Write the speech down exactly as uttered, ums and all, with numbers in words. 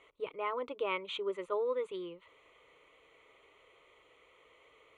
Yet now and again she was as old as Eve.